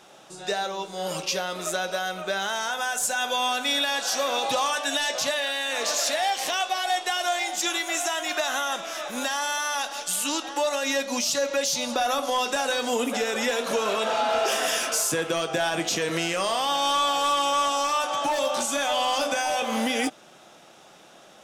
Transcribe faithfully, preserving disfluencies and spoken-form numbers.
در و محکم زدن به هم عصبانی نشد داد نکش چه خبره در و اینجوری میزنی به هم نه زود برو یه گوشه بشین برا مادرمون گریه کن صدا در که میاد بغض آدم می